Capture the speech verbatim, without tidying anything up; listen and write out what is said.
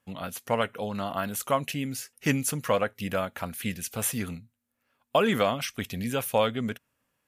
Als Product Owner eines Scrum-Teams hin zum Product Leader kann vieles passieren. Oliver spricht in dieser Folge mit